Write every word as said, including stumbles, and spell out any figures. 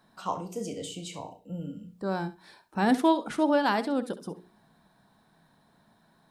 考虑自己的需求。嗯，对，反正说说回来就就